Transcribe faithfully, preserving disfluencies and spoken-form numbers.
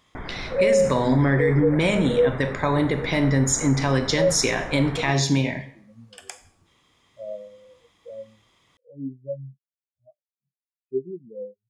Hizbul murdered many of the pro-independence intelligentsia in Kashmir. O yüzden dediğim ya